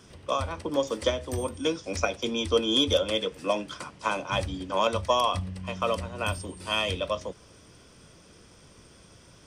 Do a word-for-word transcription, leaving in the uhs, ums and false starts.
ก็ถ้าคุณโมสนใจตัวเรื่องของสารเคมีตัวนี้เดี๋ยวไงเดี๋ยวผมลองถามทาง อาร์ ดี เนาะแล้วก็ให้เขาลองพัฒนาสูตรให้แล้วก็ส่ง